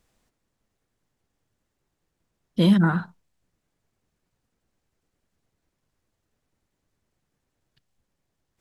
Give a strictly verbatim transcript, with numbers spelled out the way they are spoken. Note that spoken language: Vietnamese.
Vậy hả?